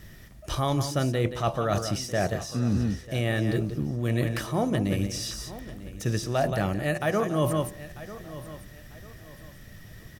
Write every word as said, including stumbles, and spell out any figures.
Palm Sunday paparazzi status. Mm-hmm. And when it culminates to this letdown, and I don't know if